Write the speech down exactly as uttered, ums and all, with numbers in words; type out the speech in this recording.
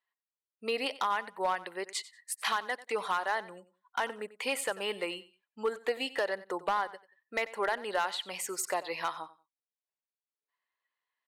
ਮੇਰੇ ਆਂਢ ਗੁਆਂਢ ਵਿੱਚ ਸਥਾਨਕ ਤਿਉਹਾਰਾਂ ਨੂੰ ਅਣਮਿੱਥੇ ਸਮੇਂ ਲਈ ਮੁਲਤਵੀ ਕਰਨ ਤੋਂ ਬਾਅਦ ਮੈਂ ਥੋੜ੍ਹਾ ਨਿਰਾਸ਼ ਮਹਿਸੂਸ ਕਰ ਰਿਹਾ ਹਾਂ।